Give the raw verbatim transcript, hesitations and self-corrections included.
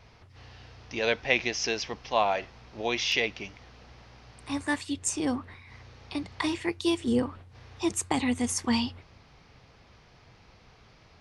The other Pegasus replied, voice shaking. I love you too, and I forgive you. It's better this way.